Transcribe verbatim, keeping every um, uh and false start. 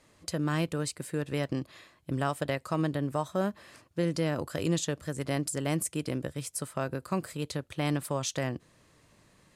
Mai durchgeführt werden. Im Laufe der kommenden Woche will der ukrainische Präsident Selenskyj dem Bericht zufolge konkrete Pläne vorstellen.